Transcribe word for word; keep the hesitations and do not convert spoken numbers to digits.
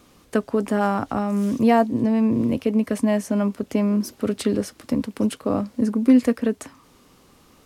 Tako da, um, ja, ne vem, nekaj dni kasneje so nam potem sporočili, da so potem to punčko izgubili takrat.